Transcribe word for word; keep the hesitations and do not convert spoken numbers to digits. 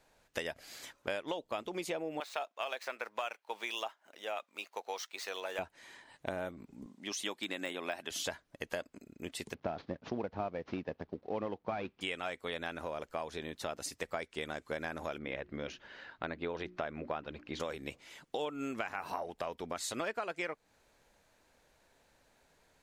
Loukkaantumisia muun muassa Aleksander Barkovilla ja Mikko Koskisella ja Jussi Jokinen ei ole lähdössä, että nyt sitten taas ne suuret haaveet siitä, että kun on ollut kaikkien aikojen N H L-kausi, nyt saataisiin sitten kaikkien aikojen N H L-miehet myös ainakin osittain mukaan tuonne kisoihin, niin on vähän hautautumassa. No ekalla kierroksella